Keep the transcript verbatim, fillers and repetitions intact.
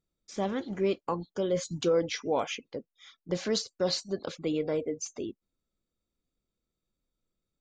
Seventh great-uncle is George Washington, the first President of the United States.